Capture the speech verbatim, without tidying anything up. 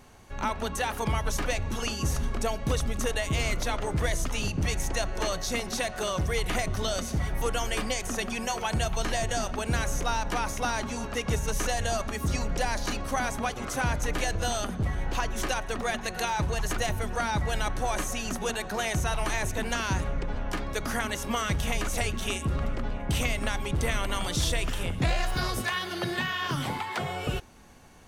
I would die for my respect, please. Don't push me to the edge, I will rest thee. Big stepper, chin checker, red hecklers, foot on their necks, and you know I never let up. When I slide by slide, you think it's a setup. If you die, she cries while you tied together. How you stop the wrath of God with a staff and ride? When I part seas with a glance, I don't ask or nod. The crown is mine, can't take it. Can't knock me down, I'm unshaken. There's no stopping me now.